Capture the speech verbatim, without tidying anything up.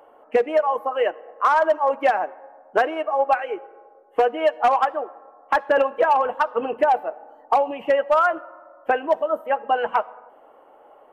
كبير أو صغير، عالم أو جاهل، غريب أو بعيد، صديق أو عدو، حتى لو جاءه الحق من كافر أو من شيطان فالمخلص يقبل الحق.